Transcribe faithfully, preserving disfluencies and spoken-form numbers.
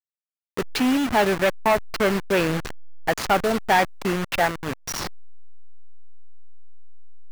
The team had a record tenth reigns as Southern Tag Team Champions.